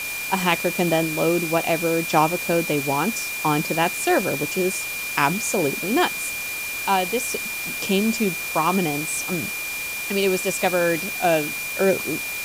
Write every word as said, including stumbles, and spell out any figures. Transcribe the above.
a hacker can then load whatever Java code they want onto that server, which is absolutely nuts. Uh, this came to prominence. Um, I mean, it was discovered uh, early,